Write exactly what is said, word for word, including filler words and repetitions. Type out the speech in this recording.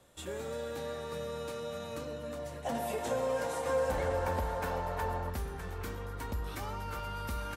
And the future is good.